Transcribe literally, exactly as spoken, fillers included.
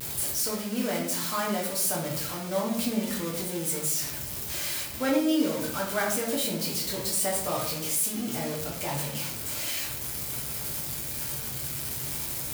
saw the U N's high-level summit on non-communicable diseases. When in New York, I grabbed the opportunity to talk to Seth Barclay, C E O of Gavi.